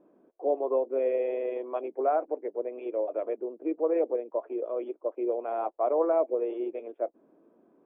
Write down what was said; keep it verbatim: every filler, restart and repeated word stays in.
cómodos de manipular porque pueden ir o a través de un trípode o pueden cogido, o ir cogido una farola, o pueden ir en el sartén